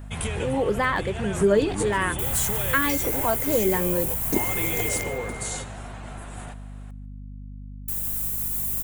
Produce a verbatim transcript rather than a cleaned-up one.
Ngộ ra ở cái phần dưới là ai cũng có thể là người